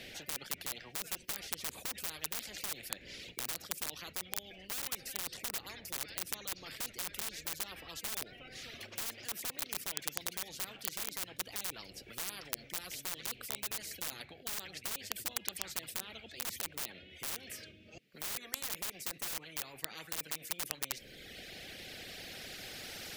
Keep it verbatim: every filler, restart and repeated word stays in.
hebben gekregen hoeveel pasjes er goed waren weggegeven. In dat geval gaat de mol nooit voor het goede antwoord en vallen Margriet en Chris dus af als mol. En een familiefoto van de mol zou te zien zijn op het eiland. Waarom plaatste Rick van de Westerlaken onlangs deze foto van zijn vader op Instagram? Hint? Wil je meer hints en theorieën over aflevering vier van Wie is...